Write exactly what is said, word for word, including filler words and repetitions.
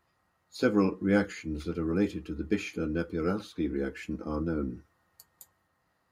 Several reactions that are related to the Bichler-Napieralski reaction are known.